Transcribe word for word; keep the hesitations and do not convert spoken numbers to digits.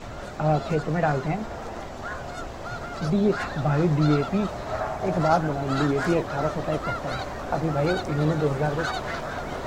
खेत में डालते हैं। डी भाई डीएपी, एक बात बताओ, डीएपी अठारह सौ का एक कट्टा है। अभी भाई इन्होंने दो हज़ार